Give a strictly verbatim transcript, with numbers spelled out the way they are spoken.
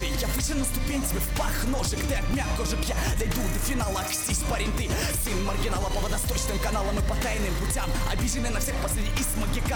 Я выше на ступень тебе в пах ножик, ты обмяк кожик, я дойду до финала. Окстись, парень, ты сын маргинала по водосточным каналам и по тайным путям, обиженный на всех последний из магика.